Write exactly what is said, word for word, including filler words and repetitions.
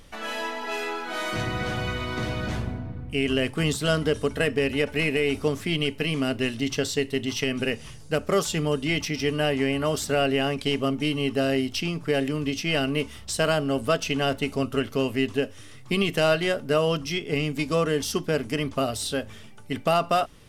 Il Queensland potrebbe riaprire i confini prima del diciassette dicembre. Dal prossimo dieci gennaio in Australia anche i bambini dai cinque agli undici anni saranno vaccinati contro il Covid. In Italia da oggi è in vigore il Super Green Pass. Il Papa